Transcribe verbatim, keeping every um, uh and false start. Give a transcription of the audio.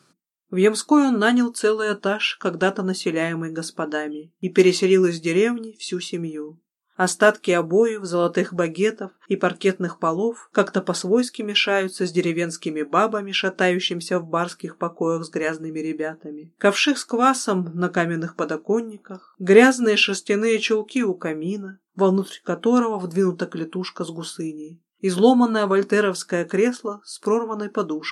В Ямской он нанял целый этаж, когда-то населяемый господами, и переселил из деревни всю семью. Остатки обоев, золотых багетов и паркетных полов как-то по-свойски мешаются с деревенскими бабами, шатающимися в барских покоях с грязными ребятами. Ковшик с квасом на каменных подоконниках, грязные шерстяные чулки у камина, вовнутрь которого вдвинута клетушка с гусыней, изломанное вольтеровское кресло с прорванной подушкой.